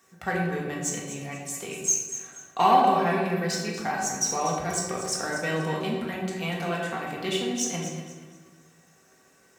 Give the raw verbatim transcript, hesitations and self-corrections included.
Party movements in the United States. All Ohio University Press and Swallow Press books are available in print and electronic editions and